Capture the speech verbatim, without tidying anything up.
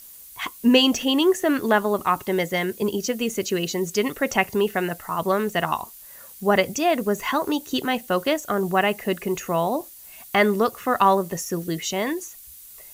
maintaining some level of optimism in each of these situations didn't protect me from the problems at all. What it did was help me keep my focus on what I could control and look for all of the solutions